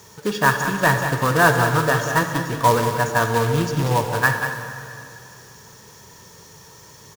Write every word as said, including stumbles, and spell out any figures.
شخصی و استفاده از آنها در سطحی که قابل تصور نیست موافقت